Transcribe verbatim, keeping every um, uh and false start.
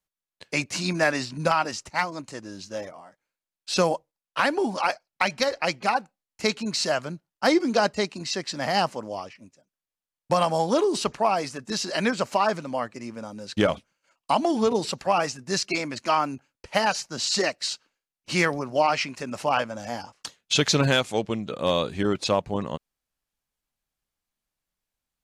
a team that is not as talented as they are. So I move. I I get. I got taking seven. I even got taking six and a half with Washington. But I'm a little surprised that this is, and there's a five in the market even on this game. Yeah. I'm a little surprised that this game has gone past the six here with Washington, the five and a half. Six and a half opened uh, here at South Point on